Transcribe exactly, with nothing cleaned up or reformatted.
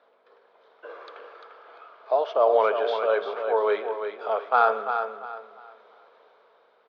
Also, I want to just say before we uh, find